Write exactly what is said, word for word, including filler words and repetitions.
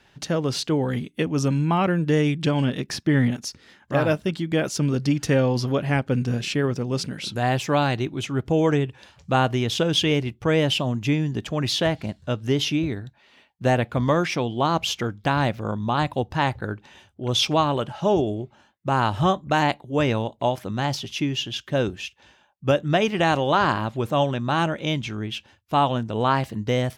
tell a story. It was a modern-day Jonah experience. Right. I think you got some of the details of what happened to share with our listeners. That's right. It was reported by the Associated Press on June the twenty-second of this year that a commercial lobster diver, Michael Packard, was swallowed whole by a humpback whale off the Massachusetts coast, but made it out alive with only minor injuries following the life and death